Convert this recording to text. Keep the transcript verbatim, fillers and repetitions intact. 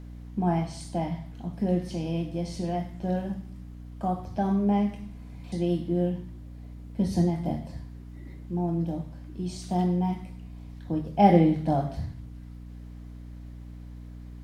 Ma este a Kölcsei Egyesülettől kaptam meg, és végül köszönetet mondok Istennek, hogy erőt ad